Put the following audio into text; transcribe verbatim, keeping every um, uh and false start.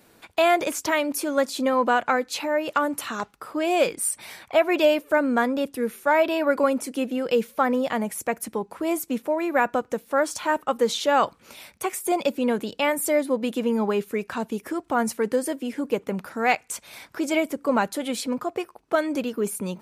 And it's time to let you know about our Cherry on Top quiz. Every day from Monday through Friday, we're going to give you a funny, unexpected quiz before we wrap up the first half of the show. Text in if you know the answers. We'll be giving away free coffee coupons for those of you who get them correct. 퀴즈를 듣고 맞춰주시면 커피 쿠폰 드리고 있으니까